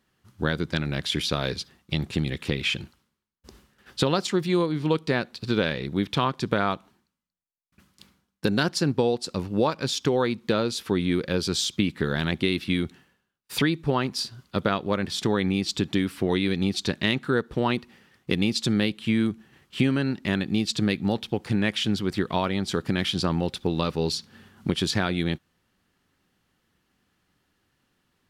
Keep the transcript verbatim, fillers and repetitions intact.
rather than an exercise in communication. So let's review what we've looked at today. We've talked about the nuts and bolts of what a story does for you as a speaker. And I gave you three points about what a story needs to do for you. It needs to anchor a point, it needs to make you human, and it needs to make multiple connections with your audience or connections on multiple levels, which is how you